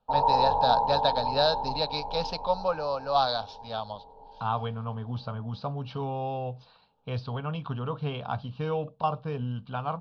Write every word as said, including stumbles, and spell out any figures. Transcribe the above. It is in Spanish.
de alta, de alta calidad, te diría que, que ese combo lo, lo hagas, digamos. Ah, bueno, no, me gusta, me gusta mucho esto. Bueno, Nico, yo creo que aquí quedó parte del plan